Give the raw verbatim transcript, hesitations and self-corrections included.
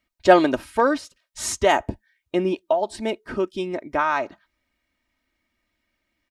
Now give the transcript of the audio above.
Gentlemen, the first step in the ultimate cooking guide